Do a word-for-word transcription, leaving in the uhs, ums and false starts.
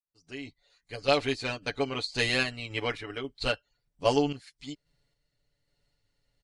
звезды, казавшейся на таком расстоянии не больше блюдца, валун в пи...